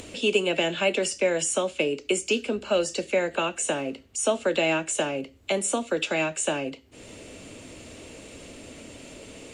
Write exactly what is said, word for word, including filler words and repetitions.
Heating of anhydrous ferrous sulfate is decomposed to ferric oxide, sulfur dioxide, and sulfur trioxide.